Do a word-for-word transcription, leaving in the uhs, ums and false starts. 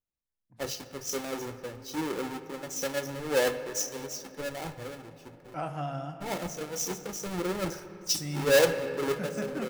Acho que personagem infantil, ele tem umas cenas meio épicas que eles ficam narrando, tipo, Aham. nossa, você está sangrando. Tipo, Sim. épico, ele tá sangrando.